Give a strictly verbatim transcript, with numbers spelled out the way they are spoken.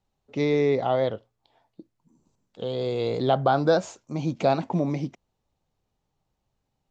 Que, a ver, eh, las bandas mexicanas como México